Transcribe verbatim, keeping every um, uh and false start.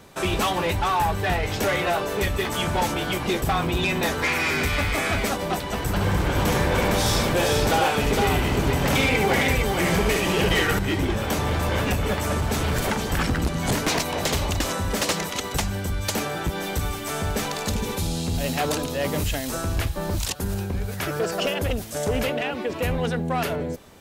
Be on it all day, straight up pimp. If you want me, you can find me in that. Anyway, anyway, I didn't have one in the daggum chamber. Because Kevin, we didn't have him because Kevin was in front of us.